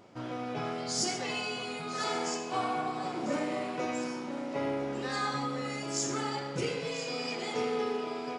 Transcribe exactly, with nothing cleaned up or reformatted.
Now it's repeating.